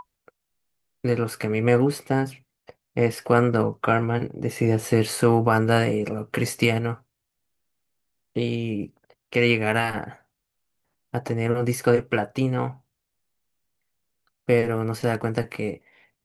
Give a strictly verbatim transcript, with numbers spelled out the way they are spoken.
de los que a mí me gustan es cuando Cartman decide hacer su banda de rock cristiano y quiere llegar a, a tener un disco de platino, pero no se da cuenta que